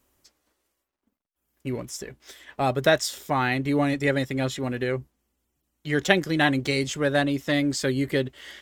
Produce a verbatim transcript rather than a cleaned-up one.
He wants to. Uh, but that's fine. Do you want? Do you have anything else you want to do? You're technically not engaged with anything, so you could